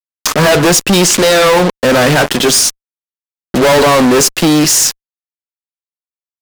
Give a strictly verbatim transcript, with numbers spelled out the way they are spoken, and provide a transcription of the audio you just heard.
I have this piece now, and I have to just weld on this piece